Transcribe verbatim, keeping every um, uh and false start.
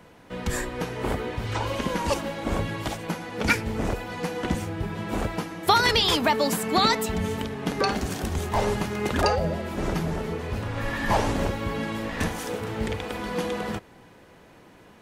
Follow me, Rebel Squad!